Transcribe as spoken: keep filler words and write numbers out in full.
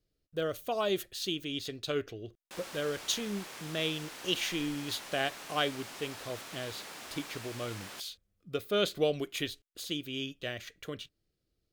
There are five C Vs in total, but there are two main issues that I would think of as teachable moments. The first one, which is C V E twenty